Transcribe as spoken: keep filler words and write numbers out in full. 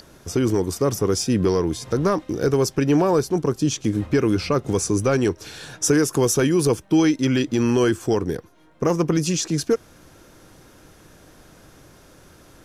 союзного государства России и Беларуси. Тогда это воспринималось, ну, практически как первый шаг к воссозданию Советского Союза в той или иной форме. Правда, политический эксперт